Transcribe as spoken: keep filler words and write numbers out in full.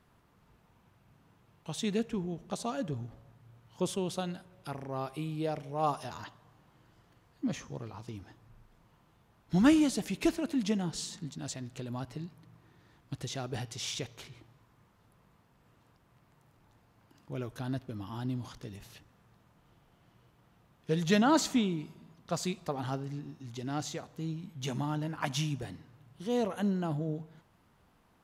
قصيدته قصائده، خصوصا الرائية الرائعة المشهورة العظيمة، مميزة في كثرة الجناس. الجناس يعني الكلمات المتشابهة الشكل ولو كانت بمعاني مختلف. الجناس في قصيدة، طبعا هذا الجناس يعطي جمالا عجيبا، غير أنه